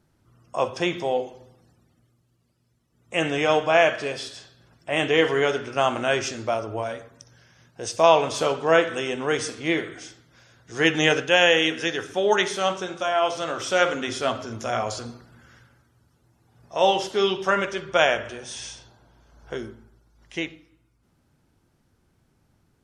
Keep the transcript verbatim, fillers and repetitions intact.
of people in the old Baptist and every other denomination, by the way, has fallen so greatly in recent years. I was reading the other day, it was either forty-something thousand or seventy-something thousand old school primitive Baptists who keep